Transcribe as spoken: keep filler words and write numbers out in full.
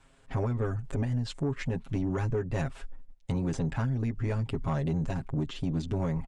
However, the man is fortunate to be rather deaf, and he was entirely preoccupied in that which he was doing.